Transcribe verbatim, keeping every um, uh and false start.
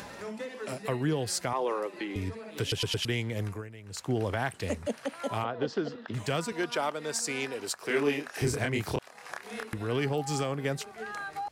a, a real scholar of the the shitting and grinning school of acting. Uh, this is he does a good job in this scene. It is clearly his Emmy club. He really holds his own against